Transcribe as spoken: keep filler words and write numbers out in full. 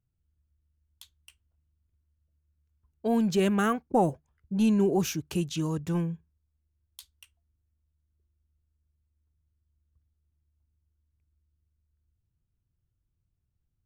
Oúnjẹ máa ń pọ̀ nínú oṣù kejì ọdún.